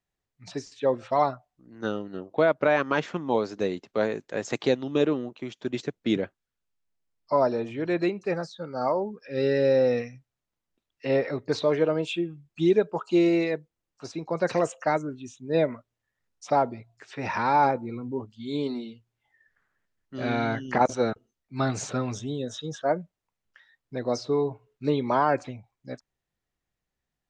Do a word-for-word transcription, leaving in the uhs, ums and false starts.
Não sei se você já ouviu falar. Não, não. Qual é a praia mais famosa daí? Tipo, essa aqui é a número um que os turistas pira. Olha, Jurerê Internacional é, é o pessoal geralmente pira porque você encontra aquelas casas de cinema, sabe? Ferrari, Lamborghini, a Hum, casa mansãozinha assim, sabe? Negócio Neymar, tem, né?